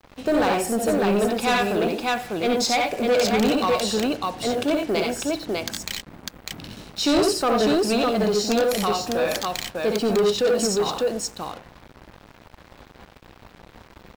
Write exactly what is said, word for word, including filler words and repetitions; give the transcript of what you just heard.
the license agreement carefully, carefully and check the agree option, option and click next. Click next. Choose from the Choose three from additional, additional software, software that you wish to, you wish to install.